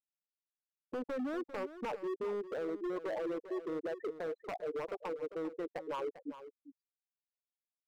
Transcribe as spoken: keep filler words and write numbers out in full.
So for most folks, not using a renewable energy, they like to transport a water conservation technology.